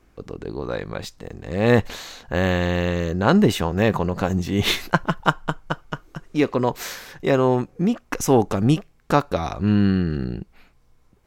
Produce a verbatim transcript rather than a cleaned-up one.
ことでございましてね。えー、なんでしょうね、この感じ。いや、この、いや、あの、みっか、そうか、みっかか、うん。